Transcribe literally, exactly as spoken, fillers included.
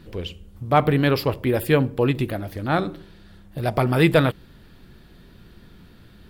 Pues va primero su aspiración política nacional, la palmadita en la